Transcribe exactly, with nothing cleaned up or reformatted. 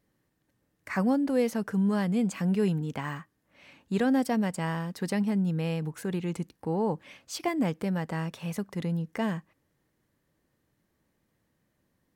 강원도에서 근무하는 장교입니다. 일어나자마자 조장현님의 목소리를 듣고 시간 날 때마다 계속 들으니까